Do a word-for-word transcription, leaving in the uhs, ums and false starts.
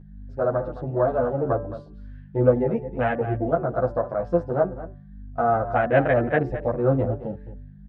segala macam, semuanya katanya ini bagus. Dia bilang jadi nggak ada hubungan antara stock prices dengan uh, keadaan realita di sektor realnya.